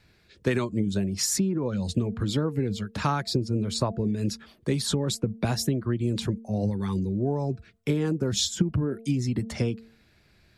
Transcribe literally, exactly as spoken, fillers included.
They don't use any seed oils, no preservatives or toxins in their supplements. They source the best ingredients from all around the world, and they're super easy to take.